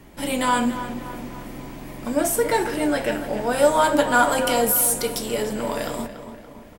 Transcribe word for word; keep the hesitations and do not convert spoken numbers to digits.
putting on, almost like I'm putting like an oil on, but not like as sticky as an oil.